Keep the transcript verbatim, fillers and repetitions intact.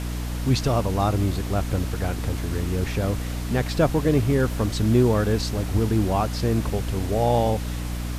We still have a lot of music left on the Forgotten Country Radio Show. Next up, we're going to hear from some new artists like Willie Watson, Colter Wall,